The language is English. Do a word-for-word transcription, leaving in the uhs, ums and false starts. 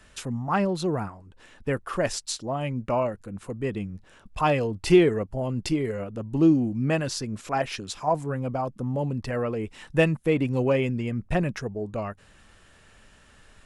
for miles around, their crests lying dark and forbidding, piled tier upon tier, the blue, menacing flashes hovering about them momentarily, then fading away in the impenetrable dark.